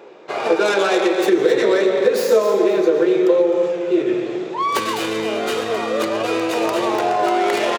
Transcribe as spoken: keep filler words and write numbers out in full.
But I like it too. Anyway, this song has a rainbow in it.